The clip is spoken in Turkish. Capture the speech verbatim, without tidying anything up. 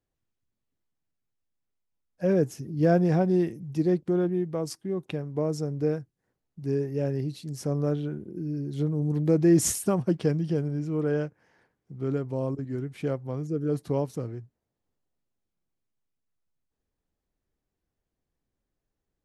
Evet, yani hani direkt böyle bir baskı yokken bazen de de yani hiç insanların umurunda değilsiniz ama kendi kendinizi oraya böyle bağlı görüp şey yapmanız da biraz tuhaf tabii.